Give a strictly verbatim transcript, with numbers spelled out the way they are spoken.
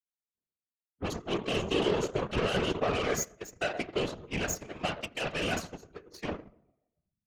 Los puntos duros controlan los valores estáticos y la cinemática de la suspensión.